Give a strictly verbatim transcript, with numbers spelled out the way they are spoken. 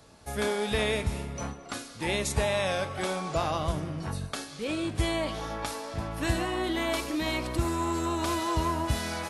Fühl ich die Stärke im Band. Bei dich fühl ich mich du.